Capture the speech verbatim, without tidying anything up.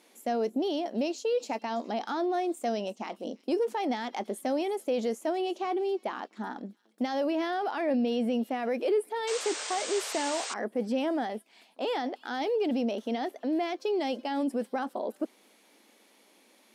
sew with me, make sure you check out my online sewing academy. You can find that at the Sew Anastasia Sewing Academy dot com. Now that we have our amazing fabric, it is time to cut and sew our pajamas. And I'm going to be making us matching nightgowns with ruffles.